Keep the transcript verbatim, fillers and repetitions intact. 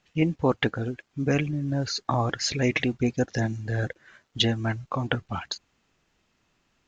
In Portugal, Berliners are slightly bigger than their German counterparts.